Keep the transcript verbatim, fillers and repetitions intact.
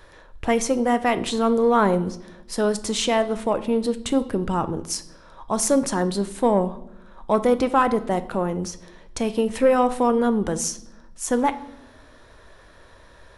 placing their ventures on the lines so as to share the fortunes of two compartments, or sometimes of four, or they divided their coins, taking three or four numbers, select